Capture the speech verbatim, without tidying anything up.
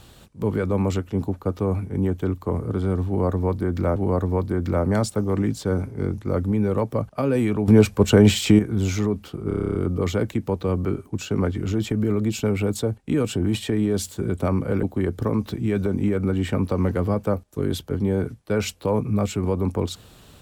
bo wiadomo, że Klinkówka to nie tylko rezerwuar wody dla, wody dla miasta Gorlice, dla gminy Ropa, ale i również po części zrzut do rzeki po to, aby utrzymać życie biologiczne w rzece i oczywiście jest tam, elokuje prąd jeden i jedna dziesiąta megawata. To jest pewnie też to, na czym Wodom Polskim